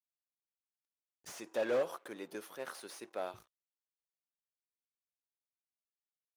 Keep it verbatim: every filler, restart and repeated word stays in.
C'est alors que les deux frères se séparent.